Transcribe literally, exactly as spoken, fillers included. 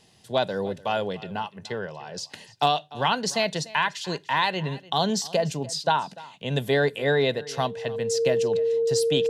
weather, which, by the way, did not materialize, uh, Ron DeSantis actually added an unscheduled stop in the very area that Trump had been scheduled to speak.